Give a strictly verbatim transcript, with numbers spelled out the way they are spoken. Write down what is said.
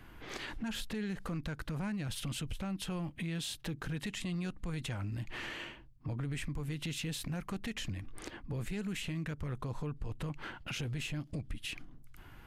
Nasz styl kontaktowania z tą substancją jest krytycznie nieodpowiedzialny. Moglibyśmy powiedzieć, jest narkotyczny, bo wielu sięga po alkohol po to, żeby się upić.